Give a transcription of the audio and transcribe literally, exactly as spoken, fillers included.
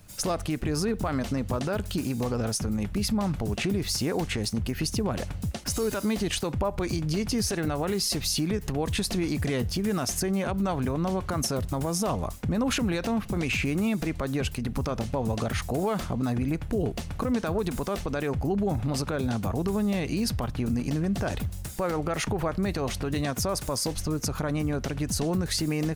Сладкие призы, памятные подарки и благодарственные письма получили все участники фестиваля. Стоит отметить, что папы и дети соревновались в силе, творчестве и креативе на сцене обновленного концертного зала. Минувшим летом в помещении при поддержке депутата Павла Горшкова обновили пол. Кроме того, депутат подарил клубу музыкальное оборудование и спортивный инвентарь. Павел Горшков отметил, что День отца способствует сохранению традиционных семейных